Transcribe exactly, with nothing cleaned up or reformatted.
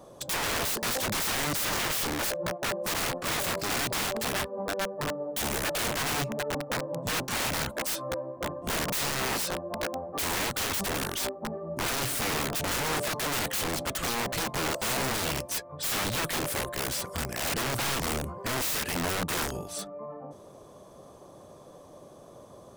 setting your goals.